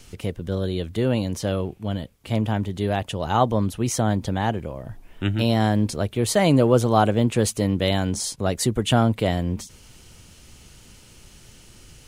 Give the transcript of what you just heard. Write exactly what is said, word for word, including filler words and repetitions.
the capability of doing. And so when it came time to do actual albums, we signed to Matador. Mm-hmm. And like you're saying, there was a lot of interest in bands like Superchunk and